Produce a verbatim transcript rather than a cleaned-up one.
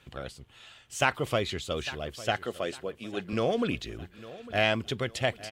person. Sacrifice your social life, sacrifice what you would normally do um, to protect